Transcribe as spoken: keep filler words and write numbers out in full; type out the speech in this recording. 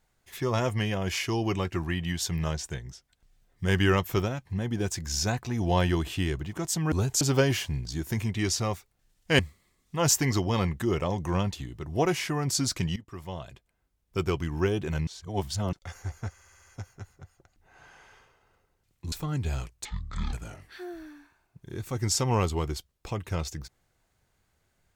If you'll have me, I sure would like to read you some nice things. Maybe you're up for that. Maybe that's exactly why you're here, but you've got some reservations. You're thinking to yourself, hey, nice things are well and good, I'll grant you, but what assurances can you provide that they'll be read in a of sound? Let's find out together. If I can summarize why this podcast exists.